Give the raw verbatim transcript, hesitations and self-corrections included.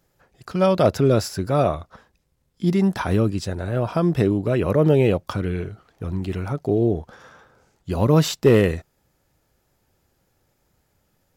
클라우드 아틀라스가 일 인 다역이잖아요. 한 배우가 여러 명의 역할을 연기를 하고 여러 시대